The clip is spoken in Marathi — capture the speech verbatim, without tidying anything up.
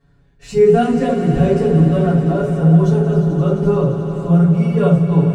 शेजारच्या मिठाईच्या दुकानातला समोसाचा सुगंध स्वर्गीय असतो.